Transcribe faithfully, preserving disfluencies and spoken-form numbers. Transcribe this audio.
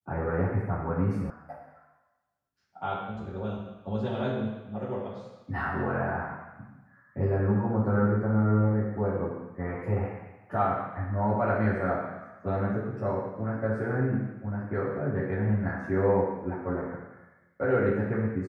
Hay varias que están buenísimas. Ah, cónchale, qué bueno. ¿Cómo se llama el álbum? ¿No recuerdas? Naguará. El álbum como tal ahorita no lo recuerdo, porque es que, claro, es nuevo para mí, o sea, solamente he escuchado unas canciones y unas que otras, ya que en el gimnasio las colocan. Pero ahorita que me estoy